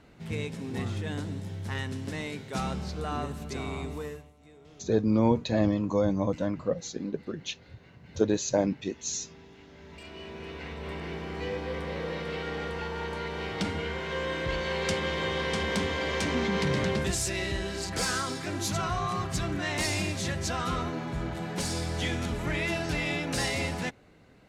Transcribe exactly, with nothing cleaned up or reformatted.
And may God's love be with you. Said no time in going out and crossing the bridge to the sand pits. This is ground control to Major Tom. You've really made the